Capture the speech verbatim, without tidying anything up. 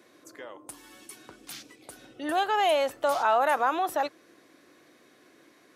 Let's go. Luego de esto, ahora vamos al